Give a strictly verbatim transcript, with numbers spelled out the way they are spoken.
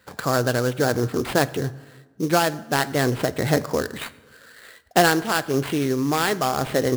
car that I was driving from Sector and drive back down to Sector headquarters. And I'm talking to my boss at